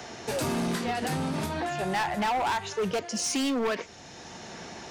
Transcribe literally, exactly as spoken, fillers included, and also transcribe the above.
Yeah, that's... So now, now we'll actually get to see what